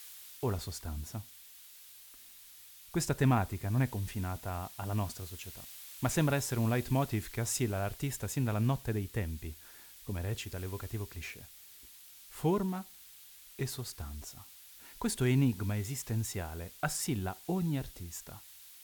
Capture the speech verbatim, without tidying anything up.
o la sostanza? Questa tematica non è confinata alla nostra società, ma sembra essere un leitmotiv che assilla l'artista sin dalla notte dei tempi, come recita l'evocativo cliché. Forma e sostanza. Questo enigma esistenziale assilla ogni artista.